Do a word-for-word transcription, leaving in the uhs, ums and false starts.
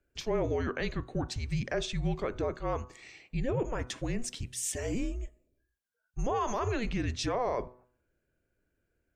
Trial lawyer, Anchor Court T V, S G Wilcott dot com. You know what my twins keep saying? Mom, I'm going to get a job.